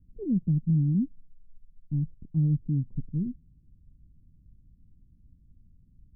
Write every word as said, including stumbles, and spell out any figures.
Who was that man? Asked Alicia quickly.